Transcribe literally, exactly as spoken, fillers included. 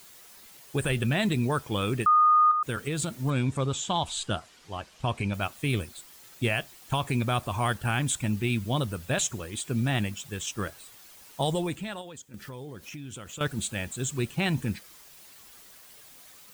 With a demanding workload, it, there isn't room for the soft stuff, like talking about feelings. Yet, talking about the hard times can be one of the best ways to manage this stress. Although we can't always control or choose our circumstances, we can control